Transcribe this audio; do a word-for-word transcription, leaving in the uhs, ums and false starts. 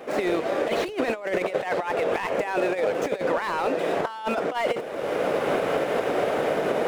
to achieve in order to get that rocket back down to the, to the ground. Um, but it